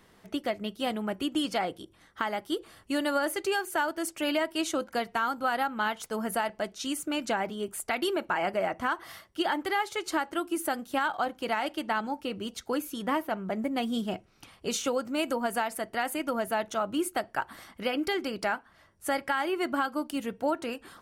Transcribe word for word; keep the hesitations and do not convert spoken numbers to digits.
करने की अनुमति दी जाएगी। हालांकि यूनिवर्सिटी ऑफ साउथ ऑस्ट्रेलिया के शोधकर्ताओं द्वारा मार्च दो हज़ार पच्चीस में जारी एक स्टडी में पाया गया था कि अंतर्राष्ट्रीय छात्रों की संख्या और किराए के दामों के बीच कोई सीधा संबंध नहीं है। इस शोध में दो हज़ार सत्रह से दो हज़ार चौबीस तक का रेंटल डेटा, सरकारी विभागों की रिपोर्टें